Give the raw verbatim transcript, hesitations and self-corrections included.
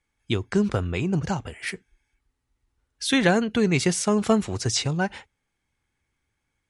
又根本没那么大本事。虽然对那些三番五次前来